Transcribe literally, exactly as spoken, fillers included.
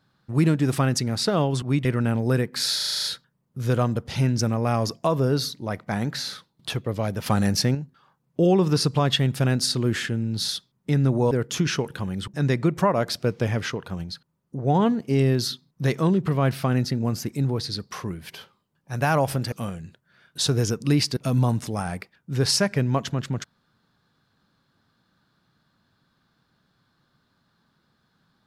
We don't do the financing ourselves. We do data and analytics that underpins and allows others, like banks, to provide the financing. All of the supply chain finance solutions in the world, there are two shortcomings, and they're good products, but they have shortcomings. One is they only provide financing once the invoice is approved, and that often takes own. So there's at least a month lag. The second, much, much, much